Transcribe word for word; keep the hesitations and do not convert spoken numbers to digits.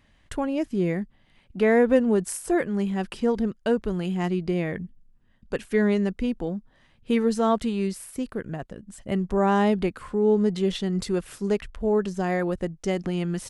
twentieth year, Garabin would certainly have killed him openly had he dared. But fearing the people, he resolved to use secret methods, and bribed a cruel magician to afflict poor Desire with a deadly and mysterious